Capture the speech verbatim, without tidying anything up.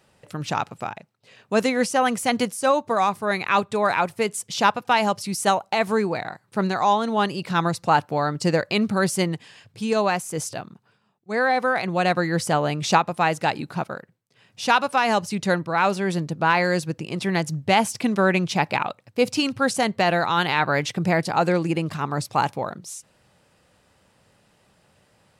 from Shopify. Whether you're selling scented soap or offering outdoor outfits, Shopify helps you sell everywhere, from their all-in-one e-commerce platform to their in-person P O S system. Wherever and whatever you're selling, Shopify's got you covered. Shopify helps you turn browsers into buyers with the internet's best converting checkout, fifteen percent better on average compared to other leading commerce platforms.